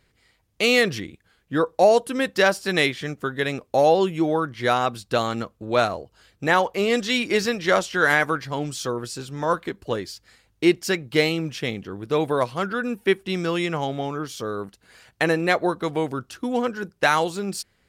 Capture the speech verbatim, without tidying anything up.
Angie, your ultimate destination for getting all your jobs done well. Now, Angie isn't just your average home services marketplace. It's a game changer with over one hundred fifty million homeowners served and a network of over two hundred thousand